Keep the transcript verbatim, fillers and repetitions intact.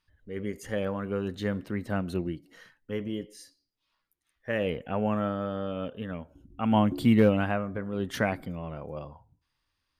Maybe it's, hey, I want to go to the gym three times a week. Maybe it's, hey, I want to, you know, I'm on keto and I haven't been really tracking all that well.